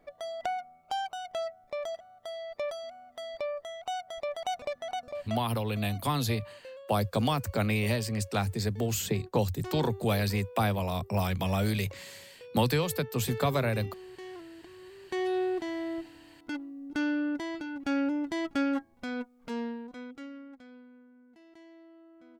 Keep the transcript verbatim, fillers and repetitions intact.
Mahdollinen kansipaikka-matka, niin Helsingistä lähti se bussi kohti Turkua ja siitä Päivälaimalla yli. Me oltiin ostettu sitten kavereiden...